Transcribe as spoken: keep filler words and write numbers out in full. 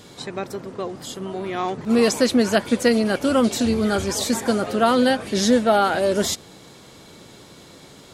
się bardzo długo utrzymują. My jesteśmy zachwyceni naturą, czyli u nas jest wszystko naturalne, żywa roślina.